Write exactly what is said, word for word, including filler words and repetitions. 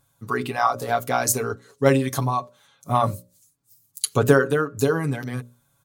and breaking out. They have guys that are ready to come up. Um, but they're they're they're in there, man.